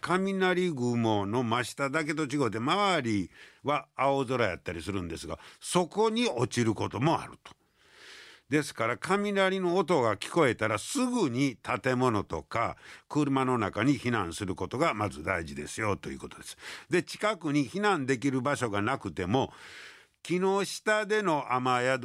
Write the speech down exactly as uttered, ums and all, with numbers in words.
雷雲の真下だけと違って周りは青空やったりするんですが、そこに落ちることもあると。ですから雷の音が聞こえたらすぐに建物とか車の中に避難することがまず大事ですよということです。で、近くに避難できる場所がなくても木の下での雨宿